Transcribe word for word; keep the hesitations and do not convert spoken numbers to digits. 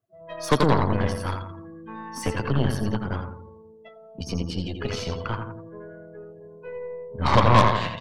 外は雨だしさ、せっかくの休みだから一日ゆっくりしようか。ああ、